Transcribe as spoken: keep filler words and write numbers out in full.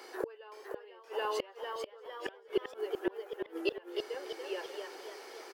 Vuela otra vez,